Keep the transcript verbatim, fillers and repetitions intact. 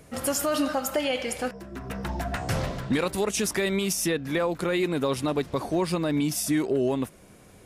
В сложных обстоятельствах. Миротворческая миссия для Украины должна быть похожа на миссию ООН.